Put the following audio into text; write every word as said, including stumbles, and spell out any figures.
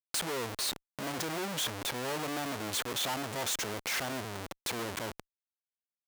These words, in delusion to all the memories which Anne of Austria trembled to evoke.